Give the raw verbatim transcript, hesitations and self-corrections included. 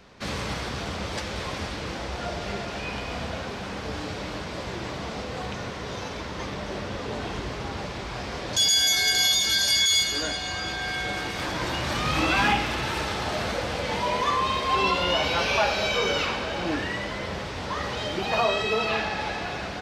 Tahu